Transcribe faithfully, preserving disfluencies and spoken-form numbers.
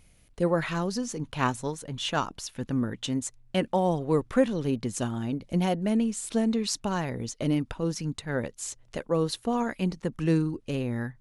There were houses and castles and shops for the merchants, and all were prettily designed and had many slender spires and imposing turrets that rose far into the blue air.